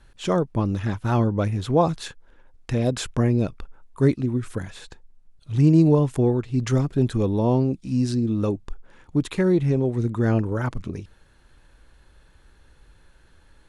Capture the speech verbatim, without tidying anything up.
Sharp on the half hour by his watch, Tad sprang up, greatly refreshed. Leaning well forward, he dropped into a long, easy lope, which carried him over the ground rapidly.